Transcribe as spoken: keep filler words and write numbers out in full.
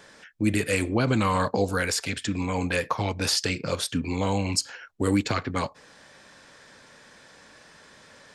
we did a webinar over at Escape Student Loan Debt called The State of Student Loans, where we talked about